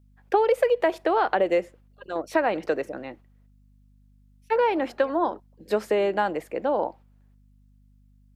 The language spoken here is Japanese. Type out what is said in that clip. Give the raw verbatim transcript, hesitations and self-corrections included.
通り過ぎた人はあれです。あの社外の人ですよね。社外の人も女性なんですけど、